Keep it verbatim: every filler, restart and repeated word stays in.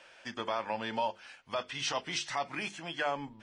به برنامه ما و پیشا پیش تبریک میگم